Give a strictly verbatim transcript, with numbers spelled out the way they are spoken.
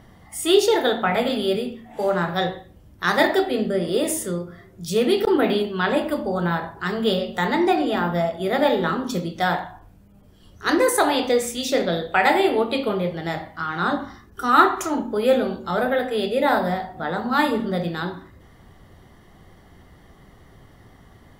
சீஷர்கள் படகில் ஏறி போனார்கள். அதற்கு பின்பு இயேசு ஜெபிக்கும்படி மலைக்கு போனார். அங்கே தன்னந்தனியாக இரவெல்லாம் ஜெபித்தார். அந்த சமயத்தில் சீஷர்கள் படகை ஓட்டிக் கொண்டிருந்தனர். ஆனால் காற்றும் புயலும் அவர்களுக்கு எதிராக பலமாய் இருந்ததினால்